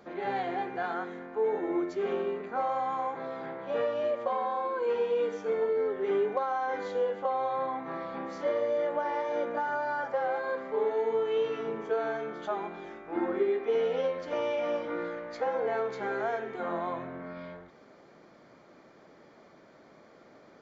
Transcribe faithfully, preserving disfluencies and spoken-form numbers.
愿那不尽头，一风一树里万事风，是伟大的福音尊崇，无与并进，乘凉乘动。